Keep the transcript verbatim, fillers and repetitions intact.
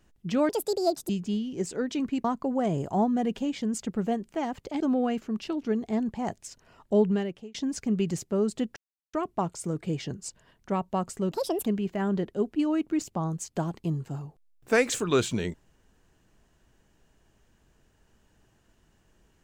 Georgia's D B H D is urging people to lock away all medications to prevent theft and them away from children and pets. Old medications can be disposed at Dropbox locations. Dropbox locations can be found at opioid response dot info. Thanks for listening.